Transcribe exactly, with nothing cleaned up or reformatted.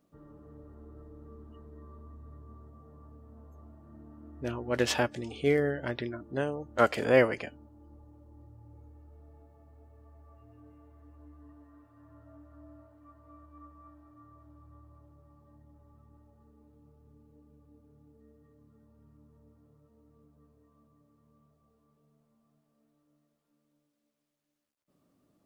Now what is happening here, I do not know. Okay, there we go.